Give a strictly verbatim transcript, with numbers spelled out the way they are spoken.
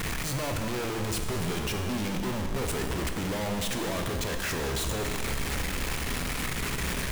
It is not merely this privilege of being imperfect which belongs to architectural sculpture.